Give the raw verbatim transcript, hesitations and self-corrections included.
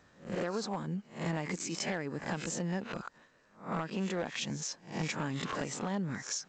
There was one, and I could see Terry with compass and notebook, marking directions and trying to place landmarks.